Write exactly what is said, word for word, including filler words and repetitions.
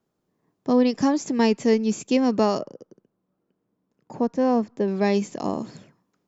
but when it comes to my turn you skim about quarter of the rice off